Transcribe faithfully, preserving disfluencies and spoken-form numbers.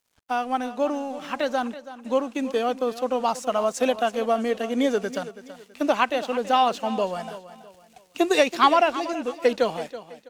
মানে গরু হাটে যান গরু কিনতে, হয়তো ছোট বাচ্চাটা বা ছেলেটাকে বা মেয়েটাকে নিয়ে যেতে চান, কিন্তু হাটে আসলে যাওয়া সম্ভব হয় না। কিন্তু এই খামার আসলে কিন্তু এইটা হয়।